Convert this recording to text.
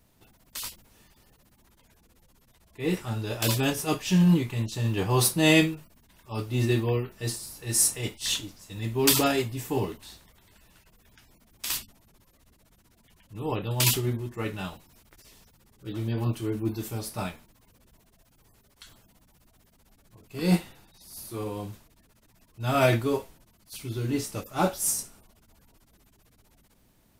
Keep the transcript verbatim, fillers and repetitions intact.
Okay, on the advanced option, you can change the host name or disable S S H. It's enabled by default. No, I don't want to reboot right now. But you may want to reboot the first time. Okay, so now I'll go through the list of apps.